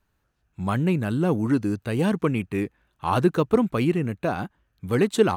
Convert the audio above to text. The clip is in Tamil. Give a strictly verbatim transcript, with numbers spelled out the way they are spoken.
மண்ணை நல்லா உழுது தயார் பண்ணிட்டு அதுக்கு அப்புறம் பயிரை நட்டா விளைச்சல்